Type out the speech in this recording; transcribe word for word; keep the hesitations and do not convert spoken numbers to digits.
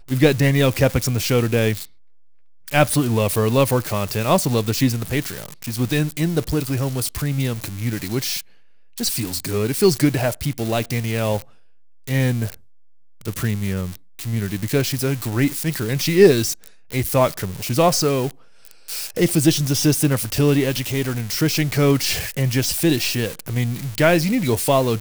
We've got Danielle Kepix on the show today. Absolutely love her. Love her content. I also love that she's in the Patreon. She's within in the Politically Homeless Premium community, which just feels good. It feels good to have people like Danielle in the Premium community because she's a great thinker, and she is a thought criminal. She's also a physician's assistant, a fertility educator, a nutrition coach, and just fit as shit. I mean, guys, you need to go follow